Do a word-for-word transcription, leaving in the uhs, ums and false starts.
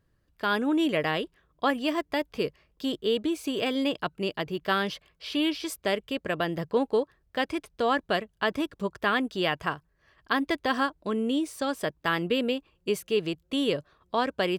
कानूनी लड़ाई और यह तथ्य कि ए बी सी एल ने अपने अधिकांश शीर्ष स्तर के प्रबंधकों को कथित तौर पर अधिक भुगतान किया था, अंततः उन्नीस सौ सत्तानबे में इसके वित्तीय और